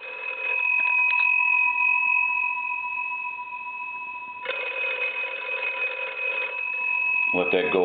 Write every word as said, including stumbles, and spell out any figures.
Let that go.